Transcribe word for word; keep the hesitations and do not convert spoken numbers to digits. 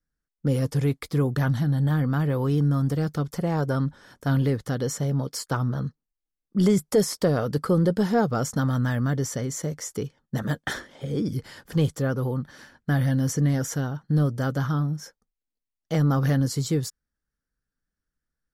Med ett ryck drog han henne närmare och in under ett av träden där han lutade sig mot stammen. Lite stöd kunde behövas när man närmade sig sextio. Nej men, hej, fnittrade hon när hennes näsa nuddade hans. En av hennes ljus